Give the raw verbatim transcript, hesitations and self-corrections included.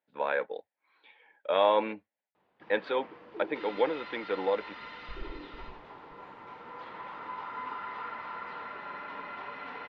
viable. Um, and so I think one of the things that a lot of people